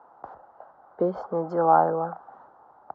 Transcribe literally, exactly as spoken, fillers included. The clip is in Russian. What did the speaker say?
песня дилайла